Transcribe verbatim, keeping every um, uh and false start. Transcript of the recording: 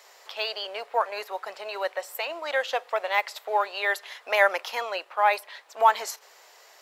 Katie, Newport News will continue with the same leadership for the next four years. Mayor McKinley Price won his